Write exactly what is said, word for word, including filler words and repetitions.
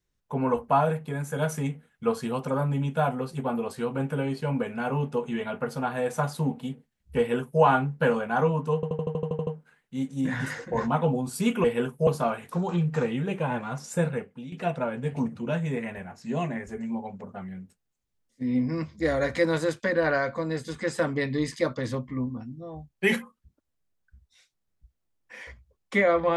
Como los padres quieren ser así, los hijos tratan de imitarlos y cuando los hijos ven televisión, ven Naruto y ven al personaje de Sasuke, que es el Juan, pero de Naruto, y, y, y se forma como un ciclo, es el juego, ¿sabes? Es como increíble que además se replica a través de culturas y de generaciones ese mismo comportamiento. Sí, mm, y ahora que no se esperará con estos que están viendo, es que a Peso Pluma, no. ¿Qué vamos